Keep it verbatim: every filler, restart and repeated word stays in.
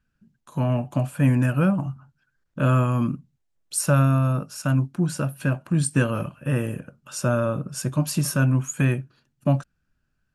qu'on qu'on fait une erreur, euh, ça, ça nous pousse à faire plus d'erreurs. Et ça, c'est comme si ça nous fait